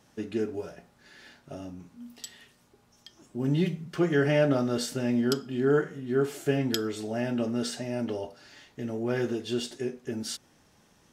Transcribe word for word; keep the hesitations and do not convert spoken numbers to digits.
a good way. Um, when you put your hand on this thing, your your your fingers land on this handle in a way that just it,